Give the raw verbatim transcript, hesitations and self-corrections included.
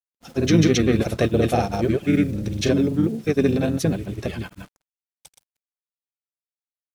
Ad aggiungerci il fratello del Fabio, di giallo-blu e della nazionale italiana.